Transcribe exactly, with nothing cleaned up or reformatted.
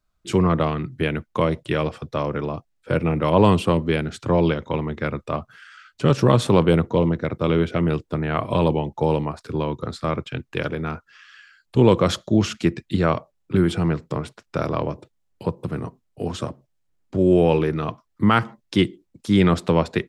Tsunoda on vienyt kaikki Alfa Taurilla, Fernando Alonso on vienyt Strollia kolme kertaa, George Russell on vienyt kolme kertaa Lewis Hamiltonia ja Albon kolmasti Logan Sargentia, eli nämä tulokaskuskit ja Lewis Hamilton sitten täällä ovat ottavina osapuolina. Mäkki kiinnostavasti